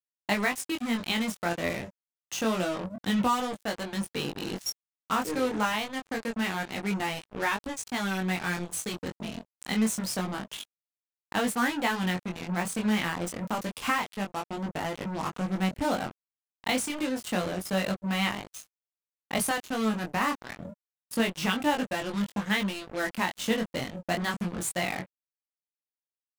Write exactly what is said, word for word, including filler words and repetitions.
I rescued him and his brother, Cholo, and bottle-fed them as babies. Oscar would lie in the crook of my arm every night, wrap his tail around my arm, and sleep with me. I miss him so much. I was lying down one afternoon, resting my eyes, and felt a cat jump up on the bed and walk over my pillow. I assumed it was Cholo, so I opened my eyes. I saw Cholo in the bathroom, so I jumped out of bed and looked behind me where a cat should have been, but nothing was there.